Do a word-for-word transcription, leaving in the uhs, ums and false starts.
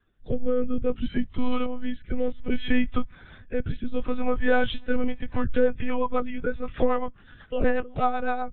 comando da prefeitura, uma vez que o nosso prefeito é, precisou fazer uma viagem extremamente importante e eu avalio dessa forma é, para